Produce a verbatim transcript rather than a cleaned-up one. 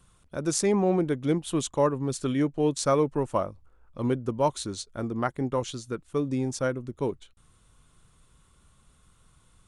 At the same moment, a glimpse was caught of Mister Leopold's sallow profile, amid the boxes and the macintoshes that filled the inside of the coach.